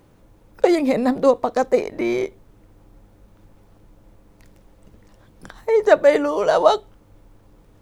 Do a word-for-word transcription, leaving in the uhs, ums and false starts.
ก็ยังเห็นทำตัวปกติดีใครจะไปรู้แล้วว่า